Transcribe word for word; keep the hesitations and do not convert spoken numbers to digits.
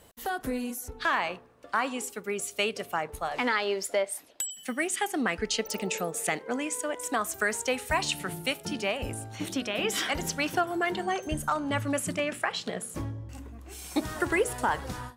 Febreze. Hi, I use Febreze Fade Defy Plug. And I use this. Febreze has a microchip to control scent release, so it smells first day fresh for fifty days. fifty days? And its refill reminder light means I'll never miss a day of freshness. Febreze Plug.